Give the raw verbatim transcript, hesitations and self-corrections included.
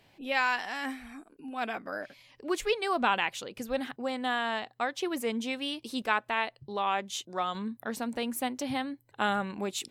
Yeah, uh, whatever. Which we knew about, actually, because when when uh, Archie was in juvie, he got that lodge rum or something sent to him, um, which